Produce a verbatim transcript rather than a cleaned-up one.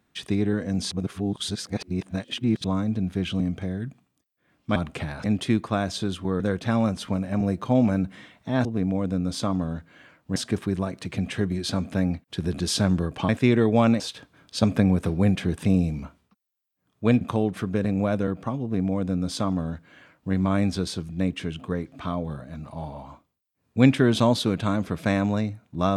theater and some of the folks that she's blind and visually impaired. My podcast in two classes were their talents when Emily Coleman asked probably more than the summer ask if we'd like to contribute something to the December podcast. My theater won something with a winter theme. Wind, cold, forbidding weather, probably more than the summer, reminds us of nature's great power and awe. Winter is also a time for family, love,